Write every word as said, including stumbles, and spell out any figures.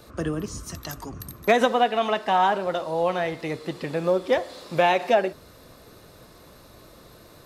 പരിപാടി സെറ്റാക്കും. ഗൈസ് അപ്പോൾ അതൊക്കെ നമ്മളെ കാർ ഇവിടെ ഓൺ ആയിട്ട് എത്തിയിട്ടുണ്ട്. നോക്കിയാൽ ബാക്ക് അടി